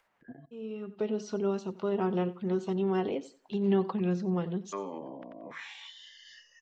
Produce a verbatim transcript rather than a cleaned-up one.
Eh, pero solo vas a poder hablar con los animales y no con los humanos. Oh.